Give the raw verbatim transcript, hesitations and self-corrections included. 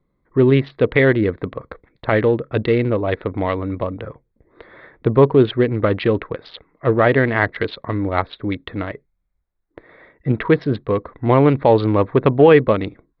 released a parody of the book, titled A Day in the Life of Marlon Bundo. The book was written by Jill Twiss, a writer and actress on Last Week Tonight. In Twiss's book, Marlon falls in love with a boy bunny,